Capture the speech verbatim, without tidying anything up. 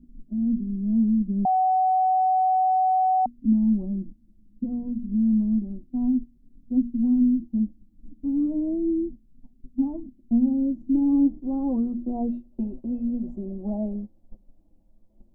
No way. Kills real motor fast. Just one quick spray. Have air smell flower fresh the easy way.